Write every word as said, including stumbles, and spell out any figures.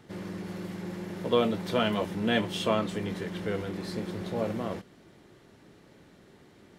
Although in the time of the name of science we need to experiment these things and try them out.